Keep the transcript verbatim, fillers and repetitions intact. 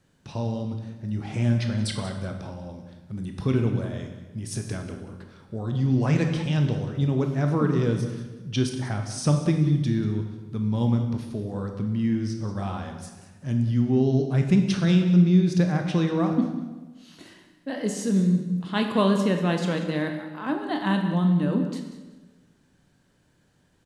poem and you hand transcribe that poem and then you put it away and you sit down to work. Or you light a candle, or you know, whatever it is, just have something you do the moment before the muse arrives. And you will, I think, train the muse to actually arrive. That is some high quality advice right there. I want to add one note.